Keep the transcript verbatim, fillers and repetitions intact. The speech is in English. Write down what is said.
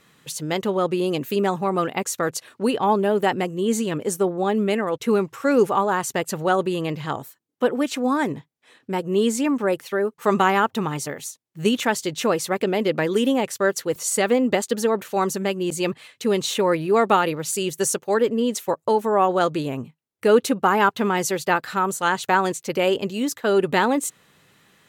To mental well-being and female hormone experts, we all know that magnesium is the one mineral to improve all aspects of well-being and health. But which one? Magnesium Breakthrough from Bioptimizers, the trusted choice recommended by leading experts with seven best-absorbed forms of magnesium to ensure your body receives the support it needs for overall well-being. Go to bioptimizers dot com slash balance today and use code BALANCE